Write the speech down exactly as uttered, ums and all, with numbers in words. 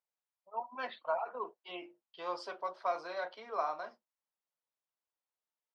É um mestrado que que você pode fazer aqui e lá, né?